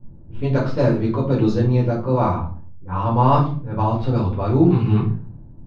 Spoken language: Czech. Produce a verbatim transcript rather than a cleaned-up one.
Tak se vykope do země taková jáma válcového tvaru. Mm-hmm.